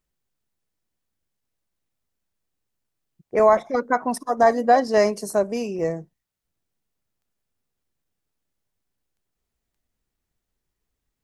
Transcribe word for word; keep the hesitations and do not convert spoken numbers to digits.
Eu acho que ela tá com saudade da gente, sabia?